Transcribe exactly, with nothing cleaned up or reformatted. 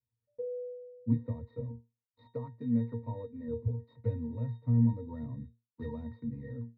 We thought so. Stockton Metropolitan Airport. Spend less time on the ground, relax in the air.